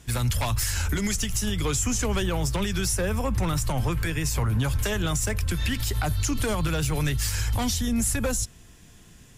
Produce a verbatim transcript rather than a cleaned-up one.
vingt-trois. Le moustique tigre sous surveillance dans les Deux-Sèvres. Pour l'instant repéré sur le Niortais, l'insecte pique à toute heure de la journée. En Chine, Sébastien